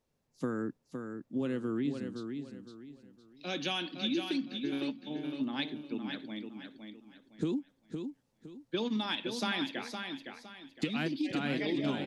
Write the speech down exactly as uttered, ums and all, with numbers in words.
for for whatever reason. Whatever reason. Uh, John, do you uh, John, think do you think Bill Nye could build an airplane? Who? Who? Who? Bill Nye, the Bill science Nye, guy. Science guy. Do you I, think he could I, build I,